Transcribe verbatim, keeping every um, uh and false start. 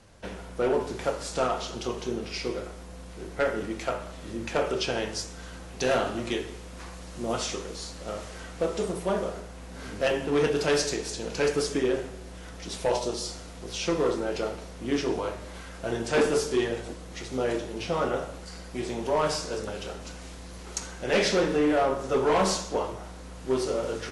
They want to cut the starch and turn it into sugar. Apparently, if you cut if you cut the chains down, you get nice sugars, uh, but different flavour. And we had the taste test. You know, taste this beer, which is Foster's with sugar as an adjunct, the usual way, and then taste this beer, which is made in China using rice as an adjunct. And actually, the uh, the rice one was a, a